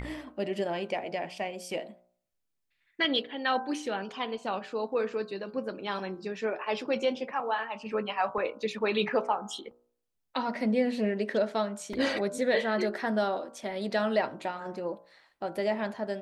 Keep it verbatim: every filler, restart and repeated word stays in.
我就只能一点一点筛选。那你看到不喜欢看的小说，或者说觉得不怎么样的，你就是还是会坚持看完，还是说你还会就是会立刻放弃？啊，肯定是立刻放弃。我基本上就看到前一章两章就，呃，再加上它的